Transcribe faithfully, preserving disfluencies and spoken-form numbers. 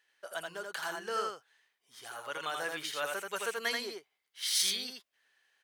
अन्न खाल्लं यावर माझा विश्वासच बसत नाहीये. शी.